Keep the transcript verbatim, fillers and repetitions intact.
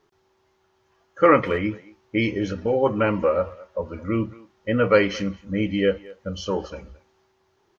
Currently, he is a board member of the group Innovation Media Consulting.